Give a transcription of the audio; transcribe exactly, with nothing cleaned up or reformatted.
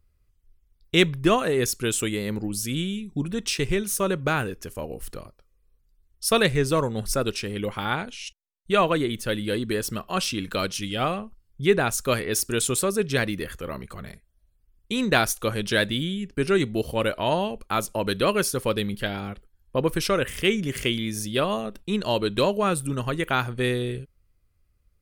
ابداع اسپرسوی امروزی حدود چهل سال بعد اتفاق افتاد. سال هزار و نهصد و چهل و هشت یه آقای ایتالیایی به اسم آشیل گاجریا یه دستگاه اسپرسو ساز جدید اختراع میکنه. این دستگاه جدید به جای بخار آب از آب داغ استفاده میکرد و با فشار خیلی خیلی زیاد این آب داغ رو از دونه های قهوه